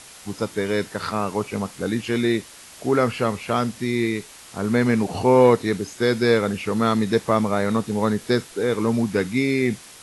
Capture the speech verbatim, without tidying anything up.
קבוצת תרד, ככה הרושם הכללי שלי, כולם שם שנתי, על מי מנוחות, יהיה בסדר, אני שומע מדי פעם רעיונות עם רוני טסלר, לא מודאגים,